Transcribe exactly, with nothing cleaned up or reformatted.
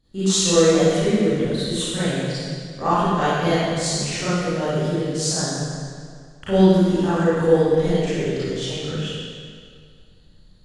Each story had three windows whose frames, rotted by dampness and shrunken by the heat of the sun, told that the outer gold penetrated to the chambers.